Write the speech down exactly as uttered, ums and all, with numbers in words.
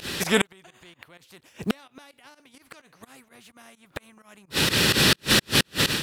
is going to be the big question. Now, mate, um, you've got a great resume. You've been writing